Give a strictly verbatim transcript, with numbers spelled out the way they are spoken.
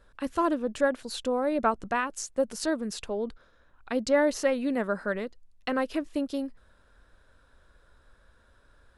I thought of a dreadful story about the bats that the servants told. I dare say you never heard it, and I kept thinking,